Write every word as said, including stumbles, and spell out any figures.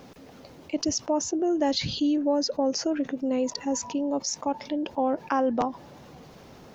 It is possible that he was also recognised as King of Scotland or Alba.